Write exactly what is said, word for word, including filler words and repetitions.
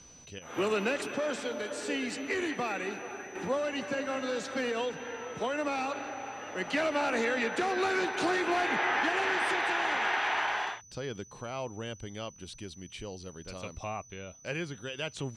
kick. Well, the next person that sees anybody throw anything onto this field, point them out, and get them out of here. You don't live in Cleveland. You live in Cincinnati. Tell you, the crowd ramping up just gives me chills every time. That's a pop, yeah. That is a great. That's a